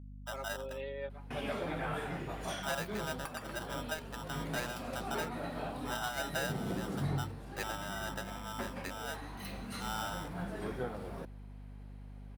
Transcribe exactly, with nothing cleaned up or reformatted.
para poder sacar.